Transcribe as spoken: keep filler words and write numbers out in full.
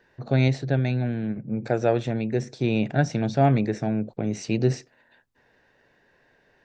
Eu conheço também um, um casal de amigas que, assim, não são amigas, são conhecidas,